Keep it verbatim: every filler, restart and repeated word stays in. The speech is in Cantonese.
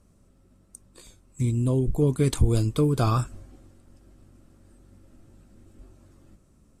連路過嘅途人都打